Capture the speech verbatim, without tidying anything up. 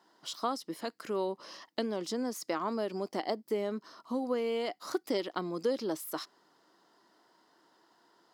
أشخاص بيفكروا إنه الجنس بعمر متقدم هو خطر أم مضر للصحة.